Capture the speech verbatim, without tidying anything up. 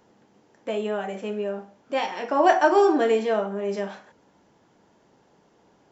that year ah that same year then I got I go Malaysia Malaysia